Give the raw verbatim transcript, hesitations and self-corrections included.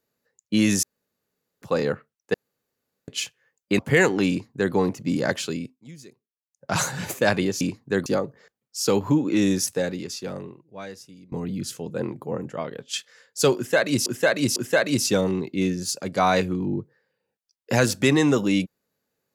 is a player that which apparently they're going to be actually using uh, Thaddeus. They're young. So who is Thaddeus Young? Why is he more useful than Goran Dragic? So Thaddeus Thaddeus Thaddeus Young is a guy who has been in the league